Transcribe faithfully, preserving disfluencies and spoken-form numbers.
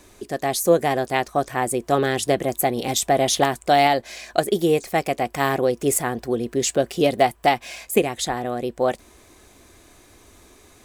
Iktatás szolgálatát Hatházi Tamás debreceni esperes látta el. Az igét Fekete Károly tiszántúli püspök hirdette. Szirák Sára a riport.